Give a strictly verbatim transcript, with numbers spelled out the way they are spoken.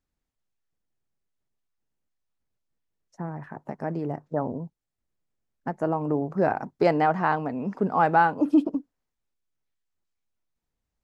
ใช่ค่ะแต่ก็ดีแหละเดี๋ยวอาจจะลองดูเผื่อเปลี่ยนแนวทางเหมือนคุณออยบ้าง